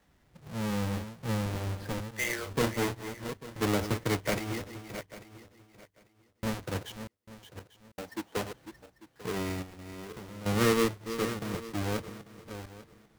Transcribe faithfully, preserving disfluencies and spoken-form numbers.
sentido de la Secretaría de Infracciones de Tránsito, eh, no debe ser conocido